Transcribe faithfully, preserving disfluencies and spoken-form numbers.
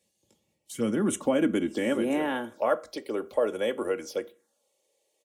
So there was quite a bit of damage. Yeah. Our particular part of the neighborhood is like